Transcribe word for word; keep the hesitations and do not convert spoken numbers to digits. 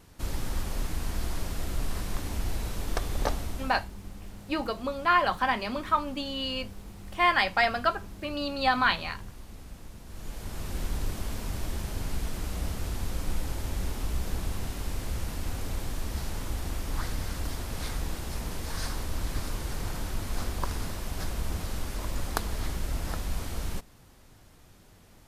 แบบอยู่กับมึงได้หรอขนาดนี้มึงทำดีแค่ไหนไปมันก็ไปมีเมียใหม่อ่ะ